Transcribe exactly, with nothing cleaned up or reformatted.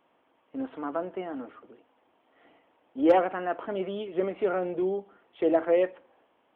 Et nous sommes à vingt et un aujourd'hui. Hier, dans l'après-midi, je me suis rendu chez la Rav